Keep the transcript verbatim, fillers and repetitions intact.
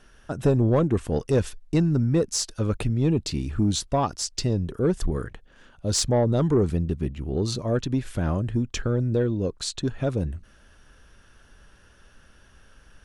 Then wonderful if, in the midst of a community whose thoughts tend earthward, a small number of individuals are to be found who turn their looks to heaven.